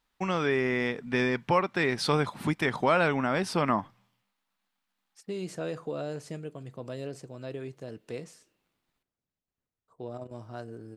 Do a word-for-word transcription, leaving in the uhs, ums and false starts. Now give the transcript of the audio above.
Uno de, de deporte, ¿sos de, fuiste de jugar alguna vez o no? Sí, sabes jugar siempre con mis compañeros del secundario, viste, al PES. Jugábamos al